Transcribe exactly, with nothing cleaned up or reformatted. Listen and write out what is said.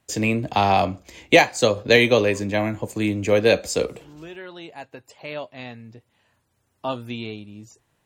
listening. Um, yeah, so there you go, ladies and gentlemen. Hopefully you enjoy the episode. Literally at the tail end of the eighties.